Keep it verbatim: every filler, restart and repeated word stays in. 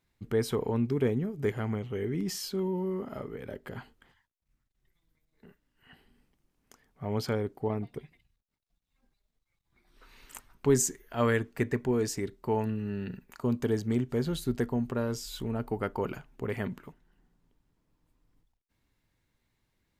Peso hondureño, déjame reviso. A ver acá. Vamos a ver cuánto. Pues, a ver, ¿qué te puedo decir? Con, con tres mil pesos tú te compras una Coca-Cola, por ejemplo.